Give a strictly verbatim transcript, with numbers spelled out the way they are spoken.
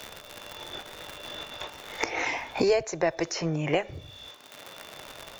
Я тебя починили.